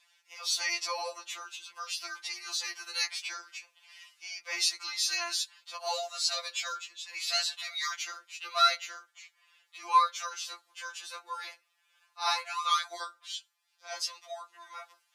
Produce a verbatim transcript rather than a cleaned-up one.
He'll say to all the churches in verse thirteen, he'll say to the next church, he basically says to all the seven churches, and he says it to your church, to my church, to our church, the churches that we're in, I know thy works. That's important to remember.